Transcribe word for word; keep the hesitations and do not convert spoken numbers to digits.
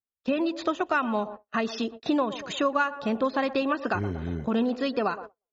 県立図書館も廃止、機能縮小が検討されていますが、これについては